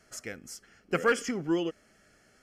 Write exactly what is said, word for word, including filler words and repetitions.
skins. The right. first two rulers